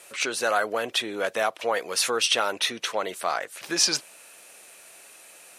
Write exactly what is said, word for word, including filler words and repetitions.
scriptures that I went to at that point was First John two twenty-five. This is